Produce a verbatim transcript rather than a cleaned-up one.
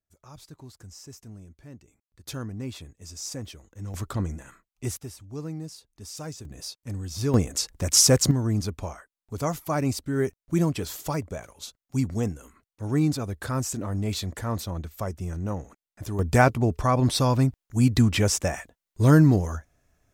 With obstacles consistently impending, determination is essential in overcoming them. It's this willingness, decisiveness, and resilience that sets Marines apart. With our fighting spirit, we don't just fight battles, we win them. Marines are the constant our nation counts on to fight the unknown. And through adaptable problem solving, we do just that. Learn more